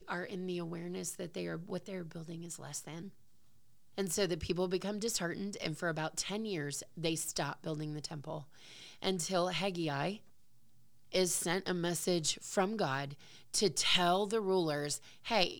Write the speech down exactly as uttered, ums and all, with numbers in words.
are in the awareness that they are what they're building is less than. And so the people become disheartened, and for about ten years, they stop building the temple until Haggai is sent a message from God to tell the rulers, hey,